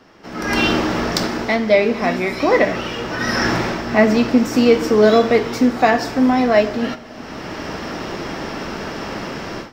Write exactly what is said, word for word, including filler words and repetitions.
And there you have your glitter. As you can see, it's a little bit too fast for my liking.